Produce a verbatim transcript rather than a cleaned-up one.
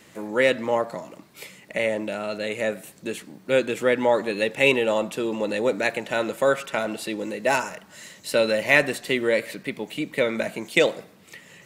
a red mark on them. And uh, they have this uh, this red mark that they painted onto them when they went back in time the first time to see when they died. So they had this T-Rex that people keep coming back and killing.